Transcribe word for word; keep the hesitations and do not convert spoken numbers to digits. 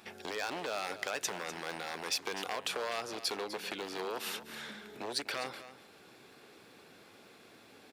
Leander Greitemann, mein Name. Ich bin Autor, Soziologe, Philosoph, Musiker.